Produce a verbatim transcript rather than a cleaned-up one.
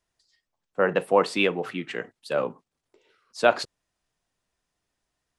for the foreseeable future. So sucks.